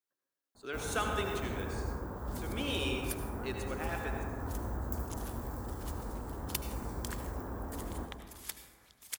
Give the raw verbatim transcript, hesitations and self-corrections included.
So there's something to this. To me, it's what happens